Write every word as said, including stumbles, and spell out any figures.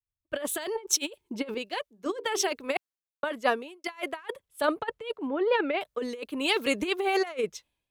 प्रसन्न छी जे विगत दू दशकमे हमर जमीन जायदाद सम्पत्तिक मूल्यमे उल्लेखनीय वृद्धि भेल अछि।